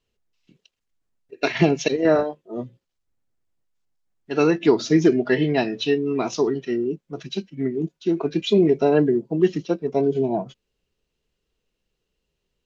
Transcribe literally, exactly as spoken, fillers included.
người ta sẽ ờ, ờ, người ta sẽ kiểu xây dựng một cái hình ảnh trên mạng xã hội như thế, mà thực chất thì mình cũng chưa có tiếp xúc người ta nên mình cũng không biết thực chất người ta như thế nào.